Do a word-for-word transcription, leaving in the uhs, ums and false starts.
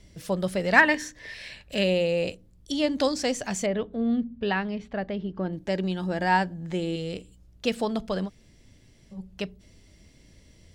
fondos federales, eh, y entonces hacer un plan estratégico en términos, ¿verdad?, de qué fondos podemos, qué